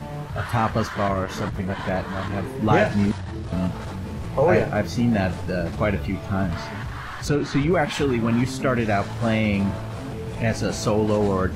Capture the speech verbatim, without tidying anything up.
a tapas bar or something like that, and they have live yeah. music. And oh I, yeah, I've seen that uh, quite a few times. So, so you actually, when you started out playing as a solo or